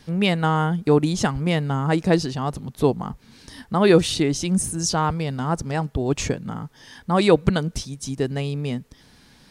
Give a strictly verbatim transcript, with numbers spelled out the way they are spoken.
面啊，有理想面啊，他一开始想要怎么做嘛，然后有血腥厮杀面啊，他怎么样夺权啊，然后也有不能提及的那一面。